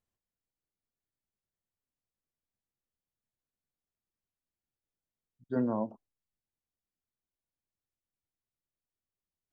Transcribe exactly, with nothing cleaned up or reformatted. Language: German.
Genau.